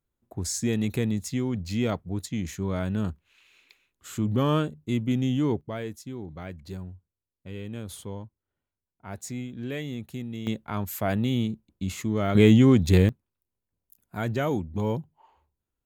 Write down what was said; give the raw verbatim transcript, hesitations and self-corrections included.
kò sí ẹnikẹ́ni tí ó jí àpótí ìṣúra náà. Ṣùgbọ́n ebi ni yóò pa ẹ́ tí ò bá jẹun. Ẹyẹ náà sọ, àti lẹ́yìn kí ni àǹfààní ìṣúra rẹ yóò jẹ́? Ajá ò gbọ́,